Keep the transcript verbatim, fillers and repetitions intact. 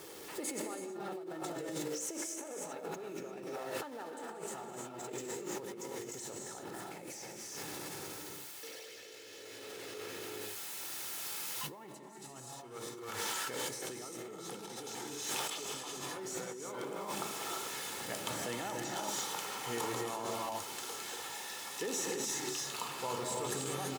This is my new unmentioned six terabyte green drive, and now it's high time I used it to put it into some kind of case. Right, it's time to uh, get this thing open. So we just case, there we are. Get the thing out. Here we are. This is rather stuck in the back.